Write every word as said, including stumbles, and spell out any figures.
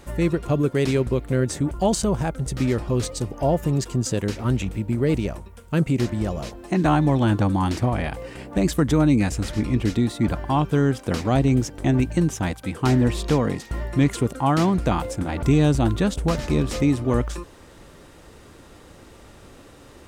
favorite public radio book nerds who also happen to be your hosts of All Things Considered on G P B Radio. I'm Peter Biello. And I'm Orlando Montoya. Thanks for joining us as we introduce you to authors, their writings, and the insights behind their stories, mixed with our own thoughts and ideas on just what gives these works